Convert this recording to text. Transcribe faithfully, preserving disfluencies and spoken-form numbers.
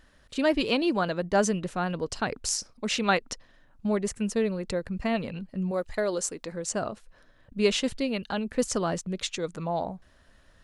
She might be any one of a dozen definable types, or she might, more disconcertingly to her companion, and more perilously to herself, be a shifting and uncrystallized mixture of them all.